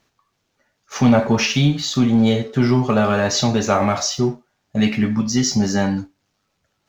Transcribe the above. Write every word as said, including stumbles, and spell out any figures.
Funakoshi soulignait toujours la relation des arts martiaux avec le bouddhisme zen.